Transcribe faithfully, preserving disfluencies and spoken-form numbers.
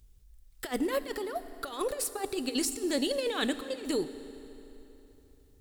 కర్ణాటకలో కాంగ్రెస్ పార్టీ గెలుస్తుందని నేను అనుకోలేదు.